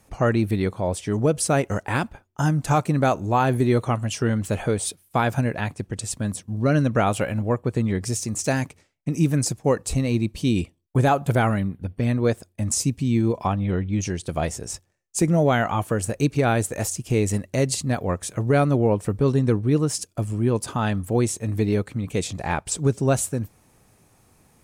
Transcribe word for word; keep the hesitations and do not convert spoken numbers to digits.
party video calls to your website or app. I'm talking about live video conference rooms that host five hundred active participants, run in the browser, and work within your existing stack, and even support ten eighty p without devouring the bandwidth and C P U on your users' devices. SignalWire offers the A P Is, the S D Ks, and edge networks around the world for building the realest of real-time voice and video communication apps with less than